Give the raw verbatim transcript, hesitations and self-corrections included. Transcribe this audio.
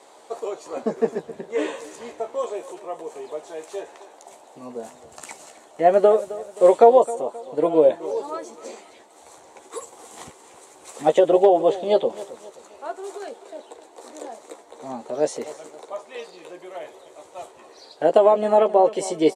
Точно. Нет, их-то тоже есть тут работа и большая часть. Ну да. Я имею в виду руководство другое. А что, другого больше нету? А другой? А, караси. Последний забирает остатки. Это вам не на рыбалке сидеть.